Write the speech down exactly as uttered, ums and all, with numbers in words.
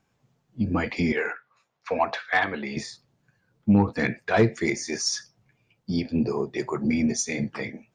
You might hear font families more than typefaces, even though they could mean the same thing.